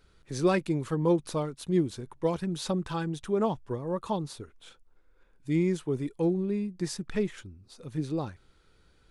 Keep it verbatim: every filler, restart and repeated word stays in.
His liking for Mozart's music brought him sometimes to an opera or a concert. These were the only dissipations of his life.